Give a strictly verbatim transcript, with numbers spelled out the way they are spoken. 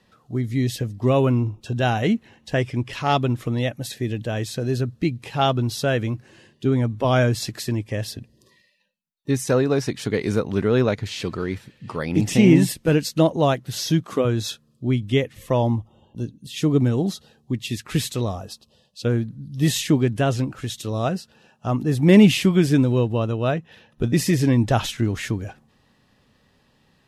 we've used have grown today, taken carbon from the atmosphere today. So there's a big carbon saving doing a biosuccinic acid. Is cellulosic sugar, is it literally like a sugary, grainy thing? It is, but it's not like the sucrose we get from the sugar mills, which is crystallized. So this sugar doesn't crystallize. Um, there's many sugars in the world, by the way, but this is an industrial sugar.